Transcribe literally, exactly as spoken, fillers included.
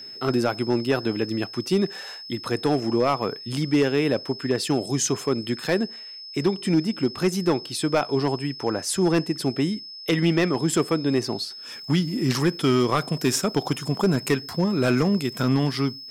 Un des arguments de guerre de Vladimir Poutine, il prétend vouloir libérer la population russophone d'Ukraine. Et donc tu nous dis que le président qui se bat aujourd'hui pour la souveraineté de son pays est lui-même russophone de naissance. Oui, et je voulais te raconter ça pour que tu comprennes à quel point la langue est un enjeu